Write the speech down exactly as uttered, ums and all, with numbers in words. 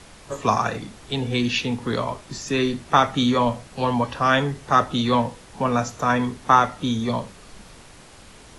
Fly in Haitian Creole. You say papillon one more time, papillon one last time, papillon.